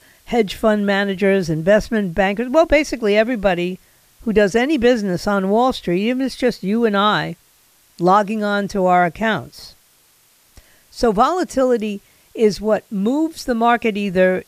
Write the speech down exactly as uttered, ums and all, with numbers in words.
hedge fund managers, investment bankers, well, basically everybody who does any business on Wall Street, even if it's just you and I, logging on to our accounts. So volatility is what moves the market either